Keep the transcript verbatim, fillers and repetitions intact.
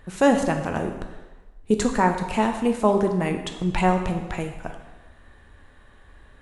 The first envelope. He took out a carefully folded note on pale pink paper.